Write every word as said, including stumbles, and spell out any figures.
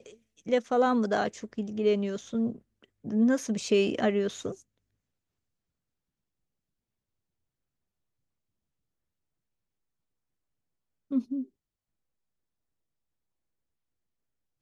ile falan mı daha çok ilgileniyorsun? Nasıl bir şey arıyorsun? Hı hı.